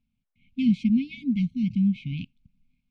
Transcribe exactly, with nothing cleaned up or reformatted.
要什么样的化妆水？